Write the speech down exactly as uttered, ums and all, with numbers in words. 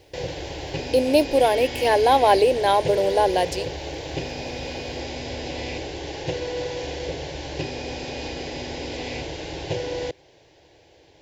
ਇੰਨੇ ਪੁਰਾਣੇ ਖਿਆਲਾਂ ਵਾਲੇ ਨਾ ਬਣੋ ਲਾਲਾ ਜੀ।